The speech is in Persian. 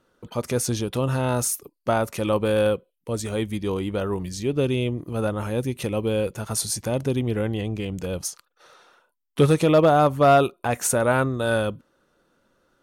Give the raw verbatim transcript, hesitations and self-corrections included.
پادکست ژتون هست، بعد کلاب بازی‌های ویدئویی و رومیزیو داریم و در نهایت یک کلاب تخصصی تر داریم، ایرانیان گیم دیوز. دو تا کلاب اول اکثرا